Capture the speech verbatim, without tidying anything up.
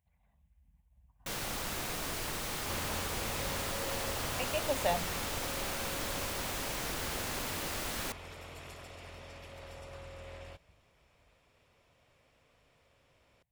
E che cos'è?